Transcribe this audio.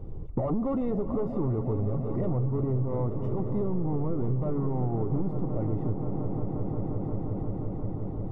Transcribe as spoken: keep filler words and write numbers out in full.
먼 거리에서 크로스 올렸거든요. 꽤 먼 거리에서 쭉 뛰는 공을 왼발로 논스톱 발리슛.